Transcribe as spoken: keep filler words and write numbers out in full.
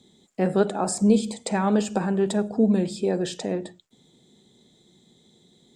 Er wird aus nicht thermisch behandelter Kuhmilch hergestellt.